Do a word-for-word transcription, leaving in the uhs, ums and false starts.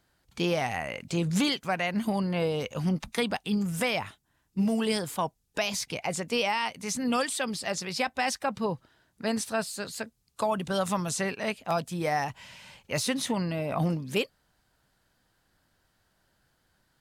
Det er, det er vildt, hvordan hun, øh, hun griber enhver mulighed for at baske. Altså, det er, det er sådan nulsums. Altså, hvis jeg basker på Venstre, så, så går det bedre for mig selv, ikke? Og de er... Jeg synes, hun... Øh, og hun vinder.